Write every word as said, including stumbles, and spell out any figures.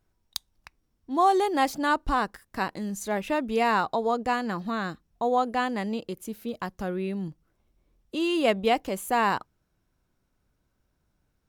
Mole National Park ka nsrahwɛbea a ɔwɔ Ghana ho a ɔwɔ Ghana ne Atifi Atɔre mu. Iyi yɛ bea kɛse a